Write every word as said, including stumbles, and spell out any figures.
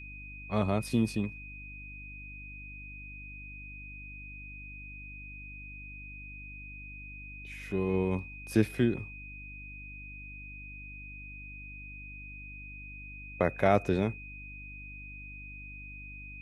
Aham, sim, sim. Show. Você fi... Pacatas, né?